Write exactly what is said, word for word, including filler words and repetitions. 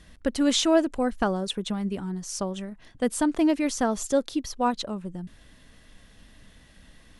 But to assure the poor fellows, rejoined the honest soldier, that something of yourself still keeps watch over them,